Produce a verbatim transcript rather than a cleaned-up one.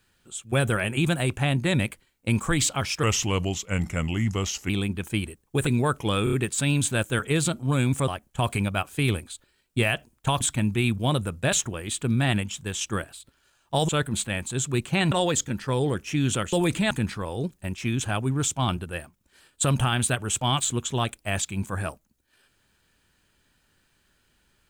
weather, and even a pandemic increase our stress levels and can leave us feeling defeated. With a workload, it seems that there isn't room for like talking about feelings. Yet, talks can be one of the best ways to manage this stress. All circumstances, we can't always control or choose our, well, we can control and choose how we respond to them. Sometimes that response looks like asking for help.